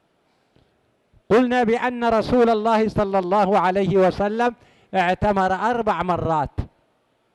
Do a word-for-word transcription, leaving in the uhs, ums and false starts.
قلنا بأن رسول الله صلى الله عليه وسلم اعتمر أربع مرات،